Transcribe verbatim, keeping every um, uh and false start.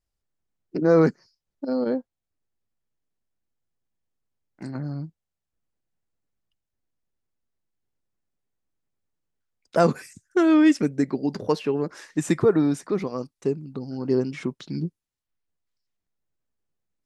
Ah ouais. Ah ouais. Ah ah ouais. Ah ouais, ils se mettent des gros trois sur vingt. Et c'est quoi le. C'est quoi genre un thème dans les reines du shopping?